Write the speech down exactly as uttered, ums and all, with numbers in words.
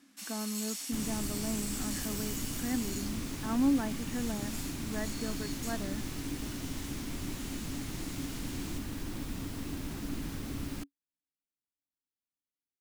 gone lilting down the lane on her way to prayer meeting, Alma lighted her lamp, read Gilbert's letter.